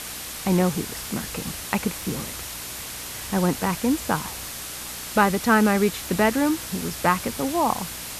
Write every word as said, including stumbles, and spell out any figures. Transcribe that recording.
I know he was smirking. I could feel it. I went back inside. By the time I reached the bedroom, he was back at the wall.